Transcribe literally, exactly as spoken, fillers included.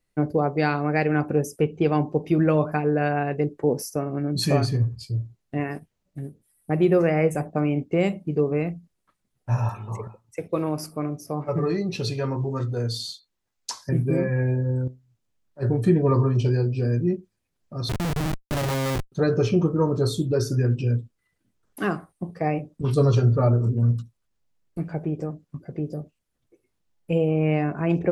tu abbia magari una prospettiva un po' più local eh, del posto, no? Non Sì, so. sì, sì. Eh, eh. Ma di dove è esattamente? Di dove? Ah, Se, allora, se conosco, non so. la provincia si chiama Boumerdès ed Mhm. è ai confini con la provincia di Algeri, a su- trentacinque chilometri a sud-est di Algeri, Ah, ok, in zona centrale praticamente. ho capito, ho capito. E hai in